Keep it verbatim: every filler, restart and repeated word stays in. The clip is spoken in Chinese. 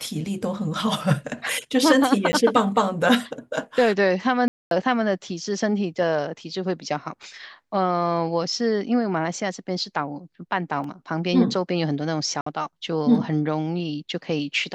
体力都很好，就身体也是棒棒的。对对，他们呃他们的体质身体的体质会比较好。呃，我是因为马来西亚这边是岛半岛嘛，旁边嗯周边有很多那种小岛，就嗯很容易就可以去到